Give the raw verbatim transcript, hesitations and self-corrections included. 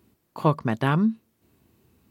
Croque madame.